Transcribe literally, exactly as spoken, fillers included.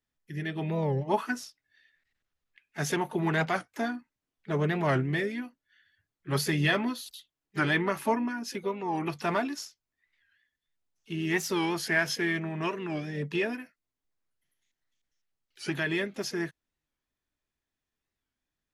que tiene como hojas. Hacemos como una pasta, la ponemos al medio, lo sellamos de la misma forma, así como los tamales. Y eso se hace en un horno de piedra. Se calienta, se